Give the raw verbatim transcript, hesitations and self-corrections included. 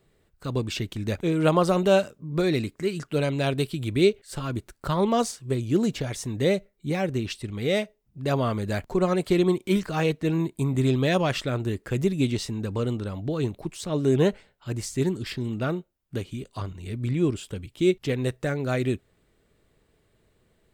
Kaba bir şekilde. Ramazan'da böylelikle ilk dönemlerdeki gibi sabit kalmaz ve yıl içerisinde yer değiştirmeye devam eder. Kur'an-ı Kerim'in ilk ayetlerinin indirilmeye başlandığı Kadir Gecesi'nde barındıran bu ayın kutsallığını hadislerin ışığından dahi anlayabiliyoruz tabii ki. Cennetten gayrı